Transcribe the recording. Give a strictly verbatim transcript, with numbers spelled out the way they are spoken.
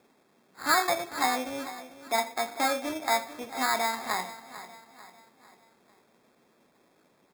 How many calories does a serving of frittata have?